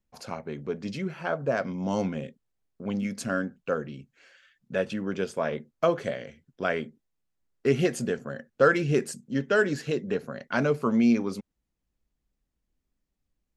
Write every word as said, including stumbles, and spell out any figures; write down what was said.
topic, but did you have that moment when you turned thirty that you were just like, okay, like it hits different. thirty hits, your thirties hit different. I know for me, it was